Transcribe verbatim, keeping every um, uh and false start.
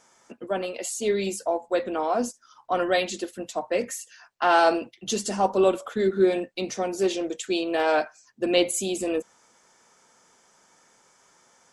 running a series of webinars on a range of different topics, um, just to help a lot of crew who are in, in transition between uh, the mid-season and